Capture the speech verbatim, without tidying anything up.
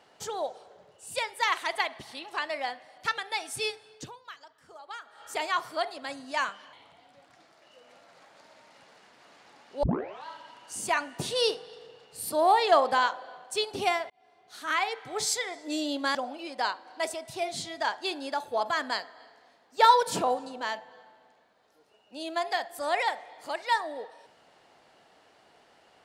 数现在还在平凡的人，他们内心充满了渴望，想要和你们一样。我想替所有的今天还不是你们荣誉的那些天师的印尼的伙伴们，要求你们，你们的责任和任务。